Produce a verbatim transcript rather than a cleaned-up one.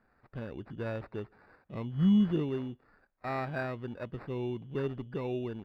transparent with you guys, because um, usually I have an episode ready to go and